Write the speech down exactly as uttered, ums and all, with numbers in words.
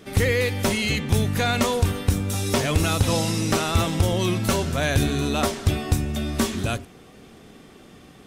Che ti bucano è una donna molto bella. La